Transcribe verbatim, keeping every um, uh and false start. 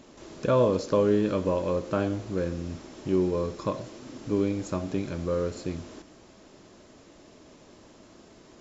tell a story about a time when you were caught doing something embarrassing